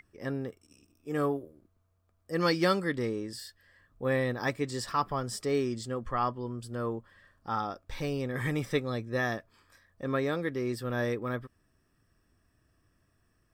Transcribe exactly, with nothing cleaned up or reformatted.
And, you know, in my younger days, when I could just hop on stage, no problems, no uh, pain or anything like that. In my younger days, when I when I